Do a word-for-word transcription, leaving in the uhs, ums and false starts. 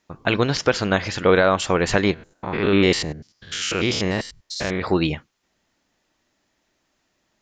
Algunos personajes lograron sobresalir. Sus orígenes eran judía.